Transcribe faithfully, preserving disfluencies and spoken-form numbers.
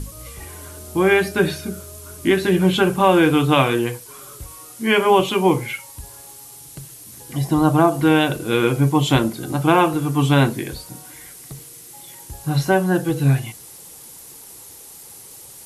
Bo jesteś... Jesteś wyczerpany totalnie. Nie wiem, o czym mówisz. Jestem naprawdę y, wypoczęty. Naprawdę wypoczęty jestem. Następne pytanie.